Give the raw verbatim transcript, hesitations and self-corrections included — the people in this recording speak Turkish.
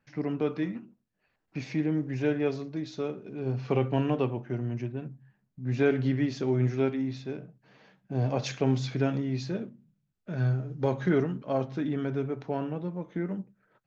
durumda değil. Bir film güzel yazıldıysa e, fragmanına da bakıyorum önceden. Güzel gibiyse, oyuncular iyiyse, e, açıklaması falan iyiyse e, bakıyorum. Artı IMDb puanına da bakıyorum.